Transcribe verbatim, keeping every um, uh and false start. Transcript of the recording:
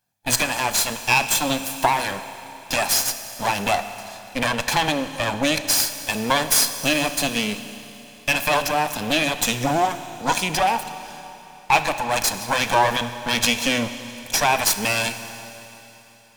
is going to have some absolute fire guests lined up. You know, in the coming uh, weeks and months leading up to the N F L draft and leading up to your rookie draft, I've got the likes of Ray Garvin, Ray G Q, Travis May,